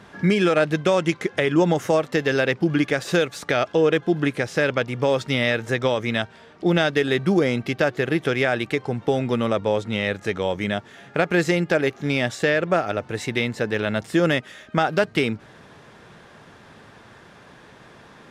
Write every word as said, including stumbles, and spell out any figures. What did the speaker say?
Milorad Dodik è l'uomo forte della Repubblica Srpska o Repubblica Serba di Bosnia e Erzegovina, una delle due entità territoriali che compongono la Bosnia e Erzegovina. Rappresenta l'etnia serba alla presidenza della nazione, ma da tempo